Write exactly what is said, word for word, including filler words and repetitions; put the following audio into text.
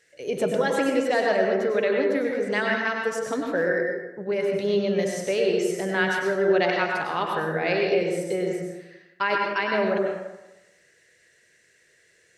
it's a blessing in disguise that I went through what I went through, because now I have this comfort with being in this space, and that's really what I have to offer, right? Is is I I know what